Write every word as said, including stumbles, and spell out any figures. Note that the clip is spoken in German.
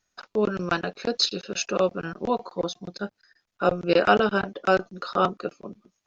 Ohne meiner kürzlich verstorbenen Urgroßmutter haben wir allerhand alten Kram gefunden.